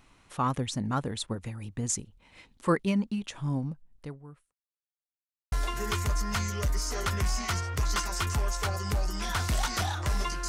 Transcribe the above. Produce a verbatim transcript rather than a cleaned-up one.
Fathers and mothers were very busy, for in each home there were